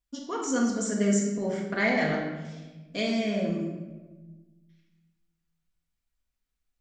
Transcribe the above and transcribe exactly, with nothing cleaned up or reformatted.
De quantos anos você deu esse puff para ela? É,